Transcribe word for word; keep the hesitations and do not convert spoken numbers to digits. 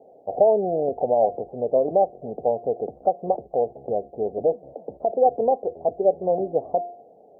方に駒を進めております日本製鉄鹿島公式野球部です。はちがつ末、はちがつのにじゅうはち